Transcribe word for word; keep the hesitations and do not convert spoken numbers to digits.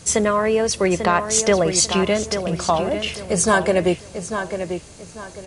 scenarios where you've got still a student in college? It's not going to be, it's not going to be, it's not going to